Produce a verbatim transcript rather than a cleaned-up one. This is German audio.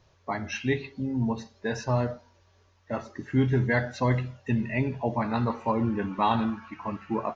Beim Schlichten muss deshalb das geführte Werkzeug in eng aufeinander folgenden Bahnen die Kontur abschließen.